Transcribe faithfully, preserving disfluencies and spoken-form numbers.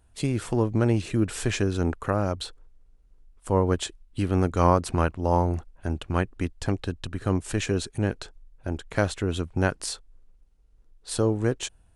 sea full of many-hued fishes and crabs, for which even the gods might long, and might be tempted to become fishers in it, and casters of nets, so rich